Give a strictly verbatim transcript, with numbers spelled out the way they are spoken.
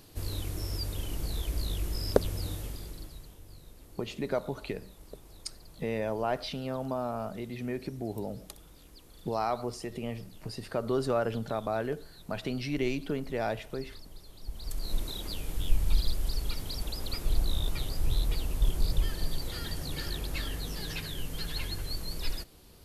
Vou te explicar por quê. É, lá tinha uma... Eles meio que burlam. Lá você tem você fica doze horas no trabalho, mas tem direito, entre aspas...